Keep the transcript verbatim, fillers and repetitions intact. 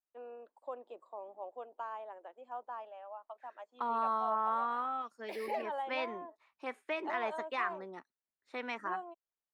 เป็นคนเก็บของของคนตายหลังจากที่เขาตายแล้วอะ เขาทำอาชีพอ๋อ นี้กับพ่อเขาอะ เคยดู อะไรนะ Heaven Heaven เออะไรสักอ ๆ ใชย่ างหนึ่งอะ ใช่ไหมคเรื่ะ? อง